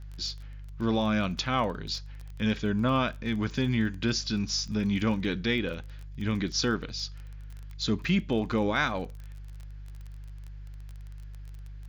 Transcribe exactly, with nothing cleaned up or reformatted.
rely on towers, and if they're not within your distance, then you don't get data, you don't get service. So people go out